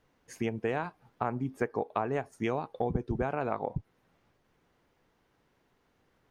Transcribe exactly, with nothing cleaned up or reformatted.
Koefizientea handitzeko aleazioa hobetu beharra dago.